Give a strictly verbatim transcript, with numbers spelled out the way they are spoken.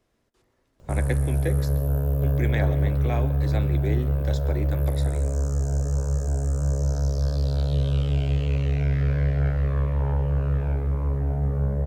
En aquest context, un primer element clau és el nivell d'esperit empresarial.